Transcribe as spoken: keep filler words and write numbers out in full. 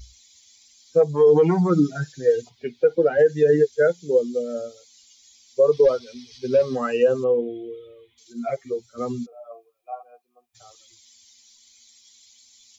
طب ونوع الأكل يعني كنت بتاكل عادي أي أكل ولا برضو عن بلاد معينة و- والأكل والكلام ده ولا لازم أنت على